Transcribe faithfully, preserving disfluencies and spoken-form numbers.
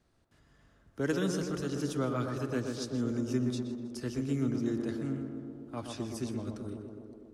Барилгын салбарт ажиллаж байгаа хятад ажилчны үнэлэмж цалингийн үнэлгээ дахин авч хэлэлцэж магадгүй.